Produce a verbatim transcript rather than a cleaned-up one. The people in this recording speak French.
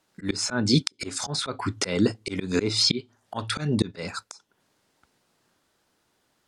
Le syndic est François Coutel et le greffier Antoine Deberthe.